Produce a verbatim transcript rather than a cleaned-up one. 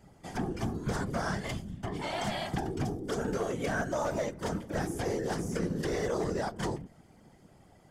Cuando ya no me complace el acelero de a poco.